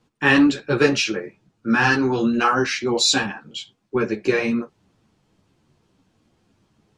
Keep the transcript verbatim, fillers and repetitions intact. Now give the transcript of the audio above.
And eventually, man will nourish your sand where the game